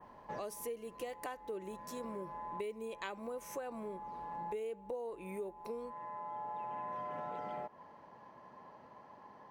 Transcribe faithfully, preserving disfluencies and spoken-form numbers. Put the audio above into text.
Oselike Katoliki mu beni amwefwe mu bebo yokun.